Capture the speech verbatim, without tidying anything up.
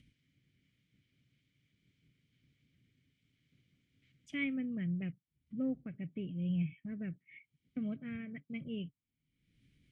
ใช่ มันเหมือนแบบโลกปกติเลยไง ว่าแบบ สมมุติ อ่า น นางเอก